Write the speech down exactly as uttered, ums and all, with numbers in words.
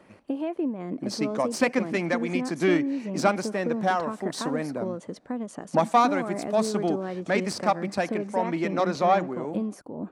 A heavy man and seek God. Second thing that we need to do is understand the power of full surrender. My Father, if it's possible, may this cup be taken from me, yet not as I will,